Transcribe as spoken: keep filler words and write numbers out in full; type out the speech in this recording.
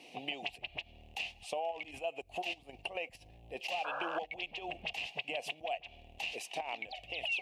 music. So all these other crews and cliques that try to do what we do, guess what? It's time to pencil.